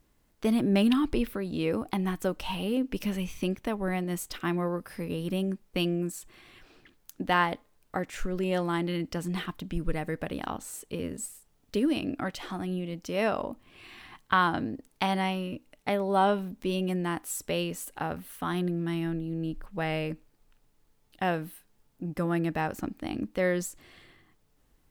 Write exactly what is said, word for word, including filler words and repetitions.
then it may not be for you, and that's okay, because I think that we're in this time where we're creating things that are truly aligned, and it doesn't have to be what everybody else is doing or telling you to do. Um, and I I love being in that space of finding my own unique way of going about something. There's